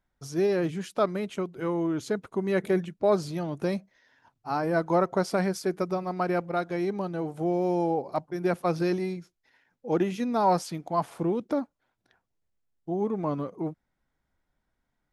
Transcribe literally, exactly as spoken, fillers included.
fazer, é justamente eu, eu sempre comi aquele de pozinho, não tem? Aí agora com essa receita da Ana Maria Braga aí, mano, eu vou aprender a fazer ele original, assim, com a fruta puro, mano.